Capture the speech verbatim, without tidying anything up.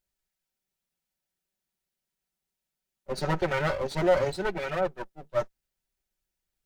Eso es lo que menos, eso es lo, eso es lo que menos me preocupa.